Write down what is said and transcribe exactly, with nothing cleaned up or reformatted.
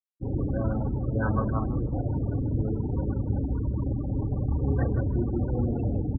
ยามบังคับไม่กับที่